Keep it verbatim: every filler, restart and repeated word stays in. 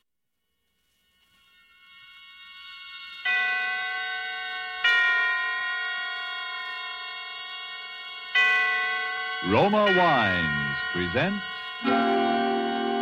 Roma Wines presents